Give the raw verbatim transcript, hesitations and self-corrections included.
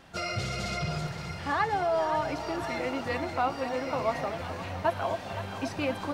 Hallo, ich bin's wieder, die Jennifer von Jennifer Rostock. Pass auf, ich gehe jetzt kurz